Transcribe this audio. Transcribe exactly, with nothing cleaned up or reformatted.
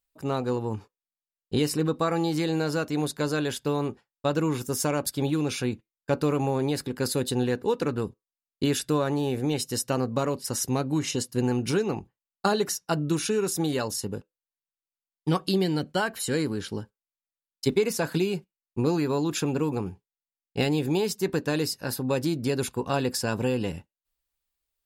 на голову. Если бы пару недель назад ему сказали, что он подружится с арабским юношей, которому несколько сотен лет от роду, и что они вместе станут бороться с могущественным джинном, Алекс от души рассмеялся бы. Но именно так все и вышло. Теперь Сахли был его лучшим другом, и они вместе пытались освободить дедушку Алекса Аврелия.